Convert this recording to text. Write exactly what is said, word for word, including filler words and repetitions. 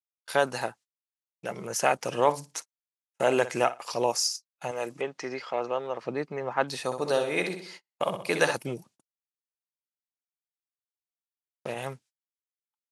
خدها لمّا ساعة الرفض فقال لك لأ خلاص، أنا البنت دي خلاص ما دام رفضتني ما حدش هياخدها غيري، آه كده هتموت. فاهم؟